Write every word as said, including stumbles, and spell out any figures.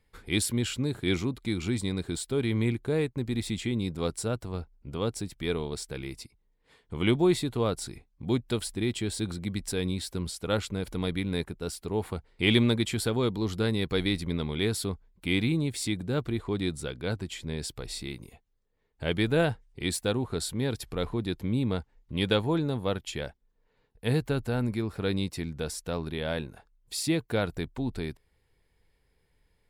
из смешных и жутких жизненных историй мелькает на пересечении двадцатого — двадцать первого столетий. В любой ситуации, будь то встреча с эксгибиционистом, страшная автомобильная катастрофа или многочасовое блуждание по ведьминому лесу, к Ирине всегда приходит загадочное спасение. А беда и старуха-смерть проходят мимо, недовольно ворча. Этот ангел-хранитель достал реально. Все карты путает.